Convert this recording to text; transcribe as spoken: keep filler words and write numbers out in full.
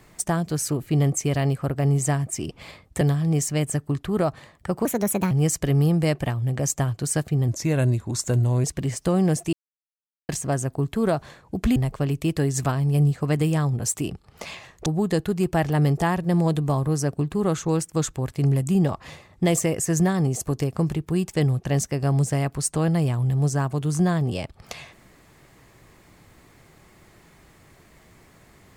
statusu financiranih organizacij, Nacionalni svet za kulturo, kako so dosedanje spremembe pravnega statusa financiranih ustanov iz pristojnosti Ministrstva za kulturo vpliva na kvaliteto izvajanja njihove dejavnosti. Pobuda tudi parlamentarnemu odboru za kulturo, šolstvo, šport in mladino, naj se seznani s potekom pripojitve Notranjskega muzeja Postojna javnemu zavodu Znanje.